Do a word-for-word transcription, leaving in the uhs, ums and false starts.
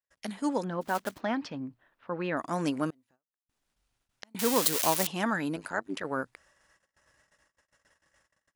And who will know about the planting, for we are only women? And who will do all the hammering and carpenter work?